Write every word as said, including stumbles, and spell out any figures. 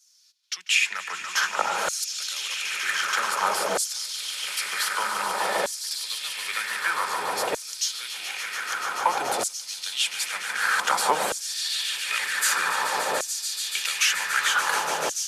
Czuć na policzku. Taka aura powoduje, że często nas wraca do wspomnień, gdy podobna pogoda nie bywa wąskie, lecz regułą. O tym, co zapamiętaliśmy z tamtych czasów na ulicy, pytał Szymon Majszak.